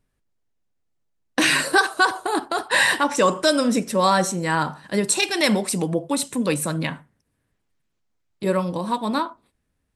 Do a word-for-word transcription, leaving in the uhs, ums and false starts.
아, 혹시 어떤 음식 좋아하시냐? 아니면 최근에 뭐 혹시 뭐 먹고 싶은 거 있었냐? 이런 거 하거나?